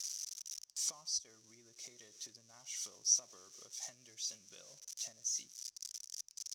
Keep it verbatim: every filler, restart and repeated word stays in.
Foster relocated to the Nashville suburb of Hendersonville, Tennessee.